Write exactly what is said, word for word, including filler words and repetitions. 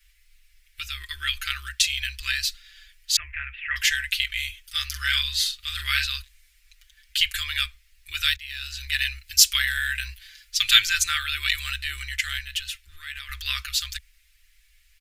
with a, a real kind of routine in place, some kind of structure to keep me on the rails. Otherwise, I'll keep coming up with ideas and get in, inspired, and sometimes that's not really what you want to do when you're trying to just write out a block of something.